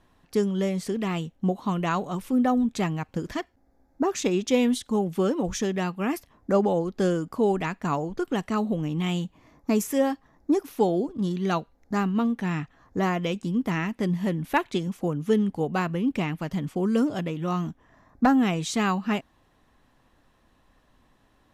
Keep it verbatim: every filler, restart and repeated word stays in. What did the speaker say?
Chân lên sử đài, một hòn đảo ở phương Đông tràn ngập thử thách. Bác sĩ James cùng với mục sư Douglas đổ bộ từ khu Đả Cẩu, tức là Cao Hùng ngày nay. Ngày xưa, Nhất Phủ, Nhị Lộc, Tam Măng Cà là để diễn tả tình hình phát triển phồn vinh của ba bến cảng và thành phố lớn ở Đài Loan. Ba ngày sau, hai